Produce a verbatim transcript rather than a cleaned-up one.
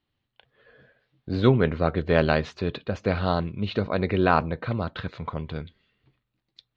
Somit war gewährleistet, dass der Hahn nicht auf eine geladene Kammer treffen konnte.